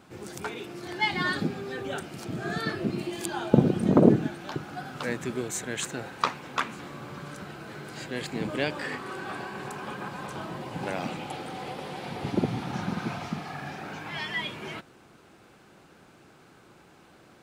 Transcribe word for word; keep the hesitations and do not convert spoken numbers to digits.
Ето го среща. Срещния бряг. Браво.